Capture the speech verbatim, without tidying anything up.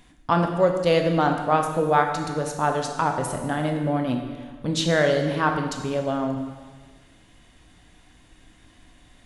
On the fourth day of the month, Roscoe walked into his father's office at nine in the morning when Sheridan happened to be alone.